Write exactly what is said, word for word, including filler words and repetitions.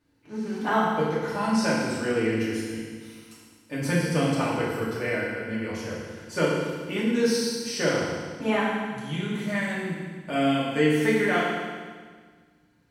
Mhm. Oh. But the concept is really interesting. And since it's on topic for today, I, uh, maybe I'll share. So in this show, Yeah. you can, uh, they figured out